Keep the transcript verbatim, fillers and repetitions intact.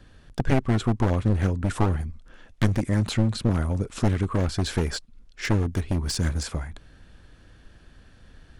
The papers were brought and held before him, and the answering smile that flitted across his face showed that he was satisfied.